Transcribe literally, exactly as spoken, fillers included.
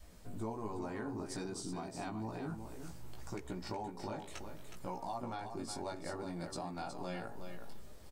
Go to a layer, let's say this is my M layer, click Control click, it will automatically select everything that's on that layer.